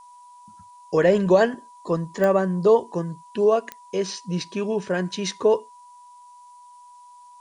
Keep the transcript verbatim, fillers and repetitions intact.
Oraingoan, kontrabando kontuak ez dizkigu Frantzisko